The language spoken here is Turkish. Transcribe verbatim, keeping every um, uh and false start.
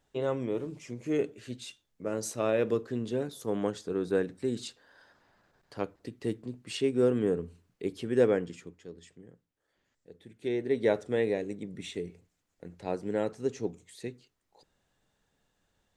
İnanmıyorum çünkü hiç ben sahaya bakınca son maçlar özellikle hiç taktik teknik bir şey görmüyorum. Ekibi de bence çok çalışmıyor. Ya, Türkiye'ye direkt yatmaya geldi gibi bir şey. Yani tazminatı da çok yüksek.